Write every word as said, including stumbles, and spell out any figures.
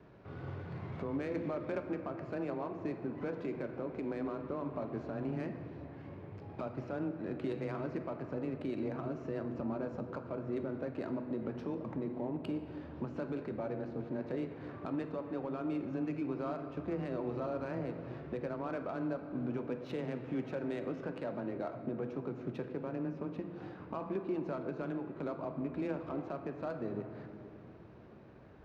तो मैं एक बार फिर अपने पाकिस्तानी आवाम से एक रिक्वेस्ट ये करता हूँ कि मैं मानता हूँ हम पाकिस्तानी हैं, पाकिस्तान के लिहाज से पाकिस्तानी के लिहाज से हम हमारा सबका फ़र्ज़ ये बनता है कि हम अपने बच्चों अपने कौम के मुस्तक़बिल के बारे में सोचना चाहिए। हमने तो अपनी ग़ुलामी ज़िंदगी गुजार चुके हैं और गुजार रहे हैं, लेकिन हमारे अंदर जो बच्चे हैं फ्यूचर में उसका क्या बनेगा। अपने बच्चों के फ्यूचर के बारे में सोचें। आप लोग की इन ज़ालिमों के खिलाफ आप निकलिए, खान साहब के साथ दे दें।